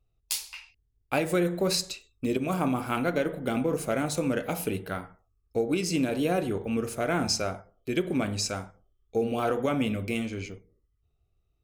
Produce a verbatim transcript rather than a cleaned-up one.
Ivory Coast ni rimwe aha mahanga agarikugamba Orufaransa omuri Afrika, obwo izina ryaryo omu Rufaransa ririkumanyisa omwaro gw'amaino g'enjojo.